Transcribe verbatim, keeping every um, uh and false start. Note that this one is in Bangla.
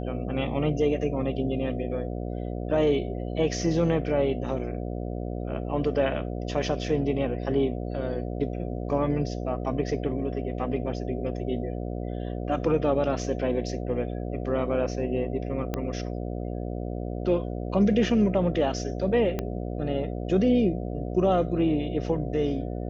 মানে অনেক জায়গা থেকে অনেক ইঞ্জিনিয়ার বের হয়। প্রায় এক সিজনে প্রায় ধর অন্তত ছয় সাতশো ইঞ্জিনিয়ার খালি গভর্নমেন্টস বা পাবলিক সেক্টরগুলো থেকে, পাবলিক ভার্সিটিগুলো থেকেই বের। তারপরে তো আবার আছে প্রাইভেট সেক্টরের, এরপরে আবার আছে যে ডিপ্লোমার প্রমোশন। তো কম্পিটিশন মোটামুটি আছে, তবে মানে যদি পুরাপুরি এফোর্ট দেই